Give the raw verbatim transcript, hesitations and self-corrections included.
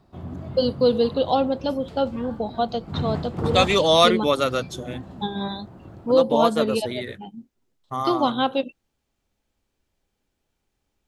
बिल्कुल बिल्कुल, और मतलब उसका व्यू बहुत अच्छा होता है, उसका पूरा व्यू और भी बहुत हिमालय। ज्यादा अच्छा है, हाँ, वो मतलब बहुत बहुत ज्यादा बढ़िया सही है। लगता है। तो हाँ। वहां पे